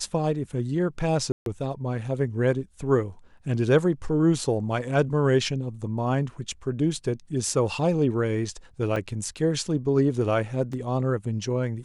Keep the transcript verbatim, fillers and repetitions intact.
satisfied if a year passes without my having read it through, and at every perusal my admiration of the mind which produced it is so highly raised that I can scarcely believe that I had the honor of enjoying the